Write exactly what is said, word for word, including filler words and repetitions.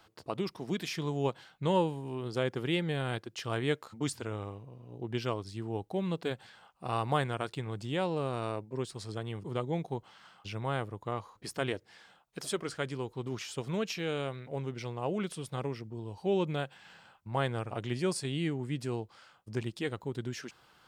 подушку, вытащил его, но за это время этот человек быстро убежал из его комнаты, а Майнер откинул одеяло, бросился за ним вдогонку, сжимая в руках пистолет. Это все происходило около двух часов ночи, он выбежал на улицу, снаружи было холодно, Майнер огляделся и увидел вдалеке какого-то идущего